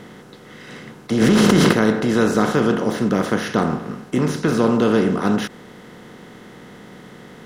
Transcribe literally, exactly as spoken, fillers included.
Die Wichtigkeit dieser Sache wird offenbar verstanden, insbesondere im Anschluss